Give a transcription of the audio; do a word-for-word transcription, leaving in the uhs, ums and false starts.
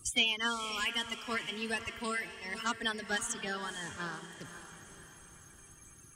saying, oh, I got the court, then you got the court, and they're hopping on the bus to go on a, um, the